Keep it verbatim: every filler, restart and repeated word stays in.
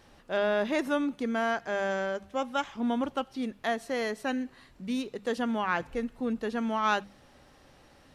آه هذم كما آه توضح هم مرتبطين أساسا بالتجمعات، كان تكون تجمعات